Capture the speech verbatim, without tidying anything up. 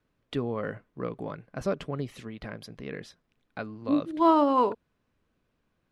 adore Rogue One. I saw it twenty-three times in theaters. I loved. Whoa.